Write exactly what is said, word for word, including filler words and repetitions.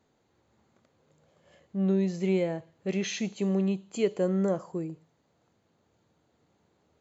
ну и зря решить иммунитета нахуй